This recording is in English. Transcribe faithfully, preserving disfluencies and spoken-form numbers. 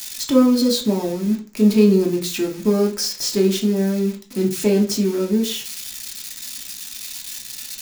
store was a small one, containing a mixture of books, stationery, and fancy rubbish.